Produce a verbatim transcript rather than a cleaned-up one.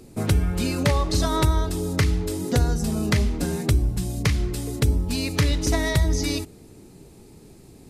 He walks on, doesn't look back. He pretends he